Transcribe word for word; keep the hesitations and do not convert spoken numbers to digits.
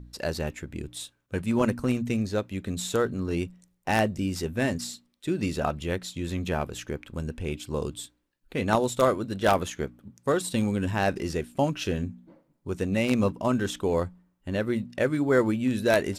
as attributes. But if you want to clean things up, you can certainly add these events to these objects using JavaScript when the page loads. Okay, now we'll start with the JavaScript. First thing we're going to have is a function with a name of underscore, and every everywhere we use that, it's